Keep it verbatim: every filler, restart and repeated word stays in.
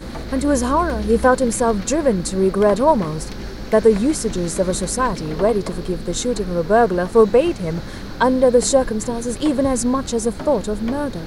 And to his horror, he felt himself driven to regret almost that the usages of a society ready to forgive the shooting of a burglar forbade him, under the circumstances, even as much as a thought of murder.